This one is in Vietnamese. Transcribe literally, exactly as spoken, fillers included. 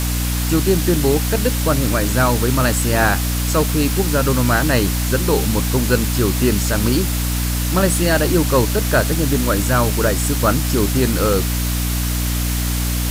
Triều Tiên tuyên bố cắt đứt quan hệ ngoại giao với Malaysia sau khi quốc gia Đông Nam Á này dẫn độ một công dân Triều Tiên sang Mỹ. Malaysia đã yêu cầu tất cả các nhân viên ngoại giao của Đại sứ quán Triều Tiên ở